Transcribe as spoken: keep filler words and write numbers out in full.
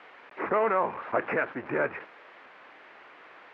Oh no, I can't be dead.